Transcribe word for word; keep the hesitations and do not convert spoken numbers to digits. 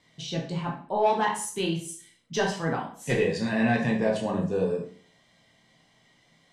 to have all that space just for adults. It is, and, and I think that's one of the